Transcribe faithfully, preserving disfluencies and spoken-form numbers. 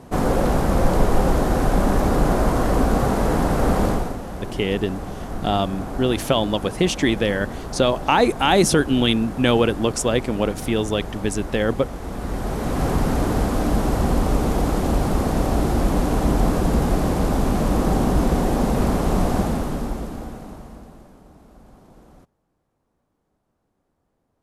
A kid and um, really fell in love with history there. So I, I certainly know what it looks like and what it feels like to visit there. But